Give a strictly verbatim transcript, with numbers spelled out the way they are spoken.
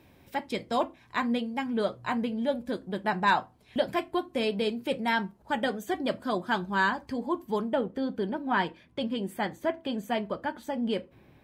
phát triển tốt, an ninh năng lượng, an ninh lương thực được đảm bảo. Lượng khách quốc tế đến Việt Nam, hoạt động xuất nhập khẩu hàng hóa, thu hút vốn đầu tư từ nước ngoài, tình hình sản xuất kinh doanh của các doanh nghiệp